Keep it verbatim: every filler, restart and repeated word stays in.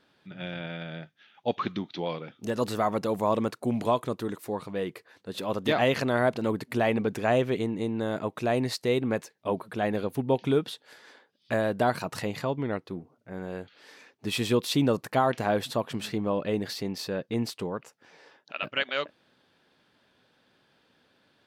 uh, opgedoekt worden. Ja, dat is waar we het over hadden met Koen Brak natuurlijk vorige week. Dat je altijd de ja. eigenaar hebt en ook de kleine bedrijven in, in uh, ook kleine steden met ook kleinere voetbalclubs. Uh, daar gaat geen geld meer naartoe. Uh, dus je zult zien dat het kaartenhuis straks misschien wel enigszins uh, instort. Ja, dat brengt mij ook